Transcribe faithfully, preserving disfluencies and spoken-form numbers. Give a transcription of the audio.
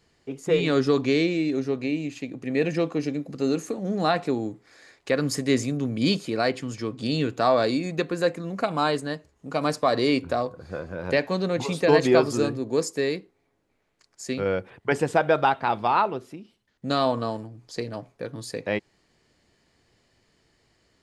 Tem que Sim, ser. eu joguei, eu joguei, cheguei- o primeiro jogo que eu joguei no computador foi um lá que eu que era no CDzinho do Mickey, lá e tinha uns joguinhos e tal. Aí depois daquilo nunca mais, né? Nunca mais parei e tal. Até quando não tinha Gostou internet ficava mesmo, né? usando, gostei. Sim. É. Mas você sabe andar a cavalo, assim? Não, não, não sei não, pior que não sei. É,